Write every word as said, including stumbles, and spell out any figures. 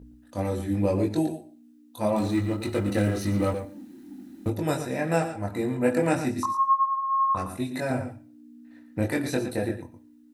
Kalau Zimbabwe itu, kalau Zimbabwe kita bicara Zimbabwe itu masih enak, makin mereka masih di Afrika, mereka bisa mencari